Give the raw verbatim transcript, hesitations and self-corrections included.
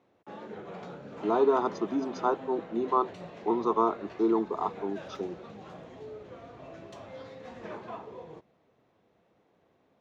Leider hat zu diesem Zeitpunkt niemand unserer Empfehlung Beachtung geschenkt.